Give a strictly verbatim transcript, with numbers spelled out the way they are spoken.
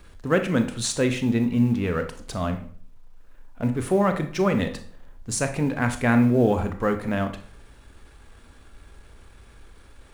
The regiment was stationed in India at the time, and before I could join it, the Second Afghan War had broken out.